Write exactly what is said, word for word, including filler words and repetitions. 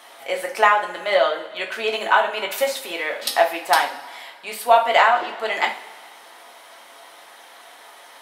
is a cloud in the middle. You're creating an automated fish feeder every time. You swap it out, you put an